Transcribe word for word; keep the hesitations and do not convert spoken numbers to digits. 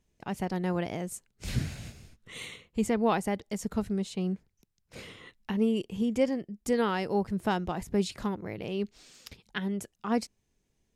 I said, I know what it is. He said, what? I said, it's a coffee machine. And he, he didn't deny or confirm, but I suppose you can't really. And I